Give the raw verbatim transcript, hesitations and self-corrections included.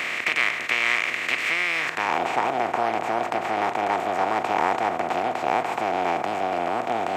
Eine feine Koalitionsgipfel nach dem ganzen Sommertheater beginnt jetzt in diesen Minuten.